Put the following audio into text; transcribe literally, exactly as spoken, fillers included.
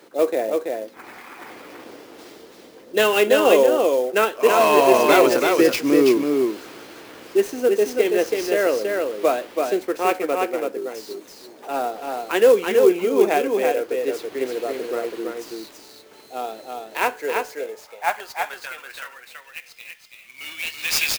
Okay, okay. Now I know, no, I know. Not this oh, is that was a that bitch move. move. This isn't this, this game necessarily, necessarily, but, but since we're talking, since we're about, talking the about the grind boots, uh, uh, I know you, I know you had a bit of a disagreement about the grind boots. Uh, uh, after after this game, after this game, after this game, is our next game. Movie. This is